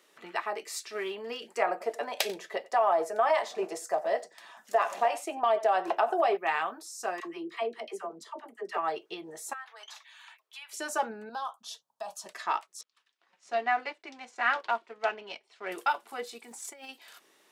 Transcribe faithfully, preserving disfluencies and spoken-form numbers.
that had extremely delicate and intricate dies, and I actually discovered that placing my die the other way round, so the paper is on top of the die in the sandwich, gives us a much better cut. So now lifting this out after running it through upwards, you can see